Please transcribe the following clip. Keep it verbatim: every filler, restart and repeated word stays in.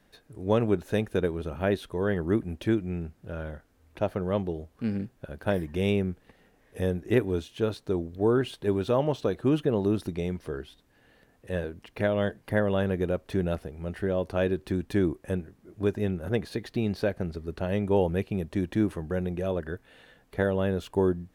one would think that it was a high-scoring, rootin' tootin', uh, tough and rumble mm-hmm. uh, kind of game, and it was just the worst. It was almost like who's going to lose the game first. Uh, Carol- Carolina got up two nothing. Montreal tied it two two, and within I think sixteen seconds of the tying goal, making it two two from Brendan Gallagher, Carolina scored